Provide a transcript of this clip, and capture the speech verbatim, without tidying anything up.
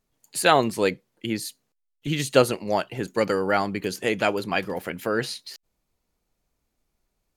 sounds like he's he just doesn't want his brother around because, hey, that was my girlfriend first.